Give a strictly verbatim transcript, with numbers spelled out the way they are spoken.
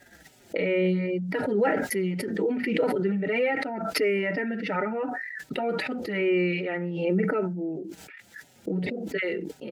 آه، تاخد وقت تقوم فيه، تقف قدام المراية تقعد تعمل في شعرها وتقعد تحط آه، يعني ميك اب و... وتحط